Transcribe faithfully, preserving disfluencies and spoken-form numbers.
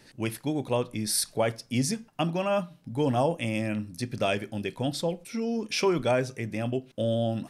with Google Cloud is quite easy. I'm gonna go now and deep dive on the console to show you guys a demo on